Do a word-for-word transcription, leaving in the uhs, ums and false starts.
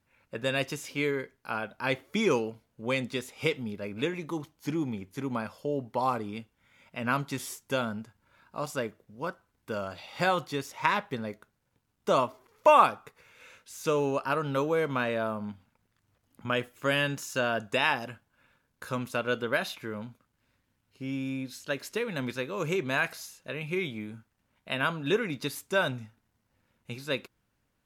And then I just hear, uh, I feel wind just hit me, like literally go through me, through my whole body. And I'm just stunned. I was like, what the hell just happened? Like, the fuck? So out of nowhere, my um, my friend's uh, dad comes out of the restroom. He's like staring at me. He's like, oh, hey, Max, I didn't hear you. And I'm literally just stunned. And he's like,